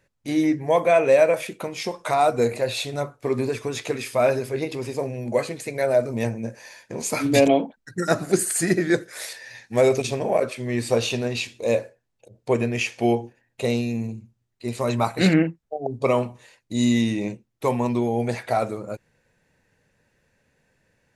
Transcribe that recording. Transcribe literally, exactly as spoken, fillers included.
E mó galera ficando chocada que a China produz as coisas que eles fazem. Eu falei, gente, vocês são, gostam de ser enganados mesmo, né? Eu não Não sabia, é não? não é possível. Mas eu tô achando ótimo isso, a China é, podendo expor quem, quem são as marcas que Uhum. compram e tomando o mercado.